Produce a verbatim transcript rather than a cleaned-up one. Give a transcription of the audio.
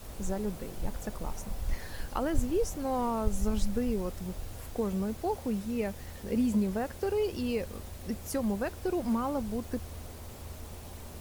за людей. Як це класно. Але, звісно, завжди от в кожну епоху є різні вектори, і цьому вектору мала бути